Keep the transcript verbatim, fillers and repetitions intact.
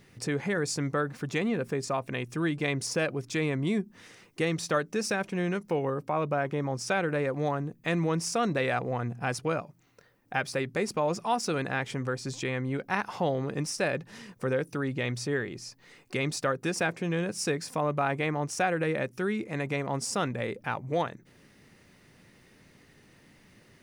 to Harrisonburg, Virginia to face off in a three-game set with J M U. Games start this afternoon at four, followed by a game on Saturday at one, and one Sunday at one as well. App State baseball is also in action versus J M U at home instead for their three-game series. Games start this afternoon at six, followed by a game on Saturday at three and a game on Sunday at one.